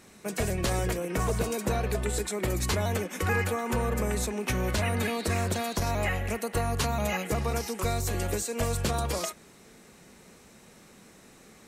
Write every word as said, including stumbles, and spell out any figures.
Me te engaño y no puedo negar que tu sexo lo extraño, pero tu amor me hizo mucho daño. Ta ta ta, ta ta ta ta, va para tu casa y a veces no escapas.